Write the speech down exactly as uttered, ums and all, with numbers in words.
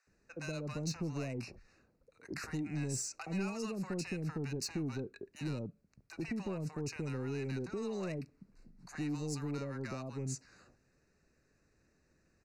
about a bunch of like cretinous. I mean, I was on four chan for a bit too, but you know, the people on four chan are really into it. They were like Greevils or whatever, goblins.